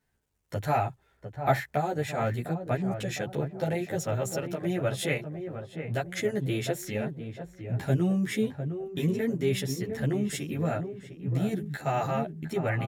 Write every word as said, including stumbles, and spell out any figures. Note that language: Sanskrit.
तथा अष्टादशाधिकपञ्चशतोत्तरैकसहस्रतमे वर्षे दक्षिणदेशस्य धनूंषि इङ्ग्लेण्ड्देशस्य धनूंषि इव दीर्घाः इति वर्णिताः।